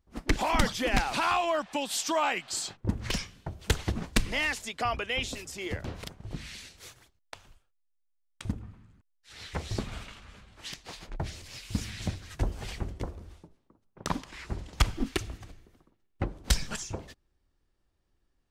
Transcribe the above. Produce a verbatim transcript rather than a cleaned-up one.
Hard jab. Powerful strikes. Nasty combinations here.